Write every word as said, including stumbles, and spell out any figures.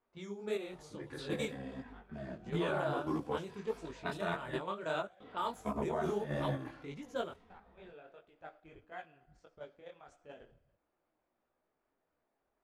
Teammate समजलीत जे वांगडा आनी तुज्या पोशिल्ल्या राण्या वांगडा काम फुडें व्हरूंक हांव उत्तेजीत जाला. Ditakdirkan sebagai master